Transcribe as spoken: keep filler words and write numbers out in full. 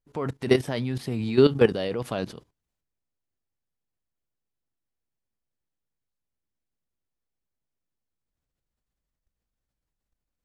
por tres años seguidos, ¿verdadero o falso?